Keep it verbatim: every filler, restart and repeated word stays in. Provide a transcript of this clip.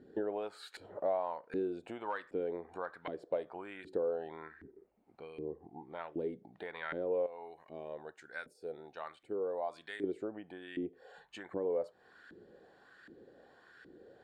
your list uh, is Do the Right Thing, directed by Spike Lee, starring the now late Danny Aiello, um, Richard Edson, John Turturro, Ossie Davis, Ruby Dee, Giancarlo Esposito.